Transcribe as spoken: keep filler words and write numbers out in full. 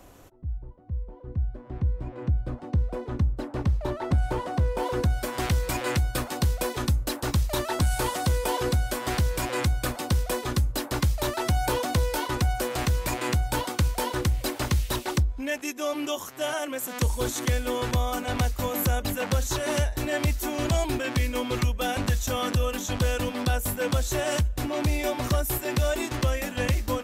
ندیدم دختر مثل تو خوشگل و با نمک و سبزه باشه، نمیتونم ببینم رو بند چادرشو بروم بسته باشه. ما میام خواستگاریت با یه ریبون